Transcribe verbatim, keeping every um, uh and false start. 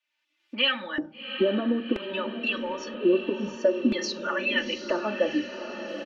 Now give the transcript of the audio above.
Néanmoins, Yamamoto, l'union Heroes et opposition de se marier avec Tara David.